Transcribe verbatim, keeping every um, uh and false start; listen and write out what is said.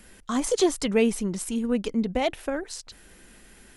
I suggested racing to see who would get into bed first.